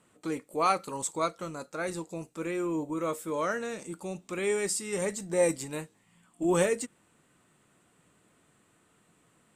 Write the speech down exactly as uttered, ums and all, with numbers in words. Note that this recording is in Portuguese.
Play quatro, uns quatro anos atrás, eu comprei o God of War, né? E comprei esse Red Dead, né? O Red